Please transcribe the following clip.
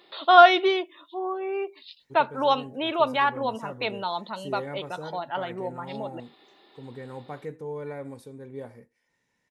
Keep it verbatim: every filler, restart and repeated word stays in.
เฮ้ย ดี อุ๊ย แบบรวม นี่รวมญาติรวมทั้งเตรียมน้อม ทั้งแบบเอกละครอะไรรวมมาให้หมดเลย como que no opaque todo la emoción del viaje.